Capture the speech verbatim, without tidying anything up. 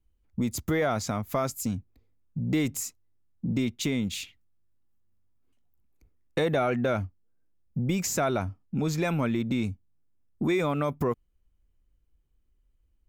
with prayers and fasting, date dey change. Eid al-Adha, big Salah, Muslim holiday wey honour Prophet